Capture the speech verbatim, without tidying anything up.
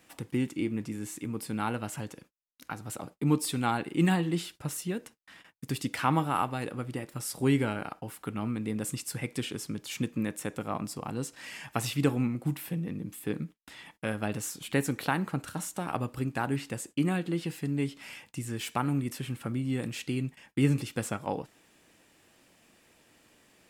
auf der Bildebene dieses Emotionale, was halt, also was auch emotional inhaltlich passiert, wird durch die Kameraarbeit aber wieder etwas ruhiger aufgenommen, indem das nicht zu hektisch ist mit Schnitten et cetera und so alles, was ich wiederum gut finde in dem Film, äh, weil das stellt so einen kleinen Kontrast dar, aber bringt dadurch das Inhaltliche, finde ich, diese Spannungen, die zwischen Familie entstehen, wesentlich besser raus.